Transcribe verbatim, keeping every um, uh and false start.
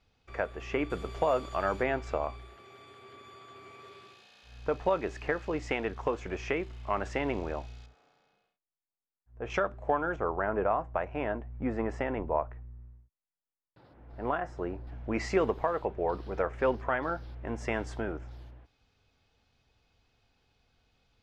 Cut the shape of the plug on our bandsaw. The plug is carefully sanded closer to shape on a sanding wheel. The sharp corners are rounded off by hand using a sanding block. And lastly, we seal the particle board with our filled primer and sand smooth.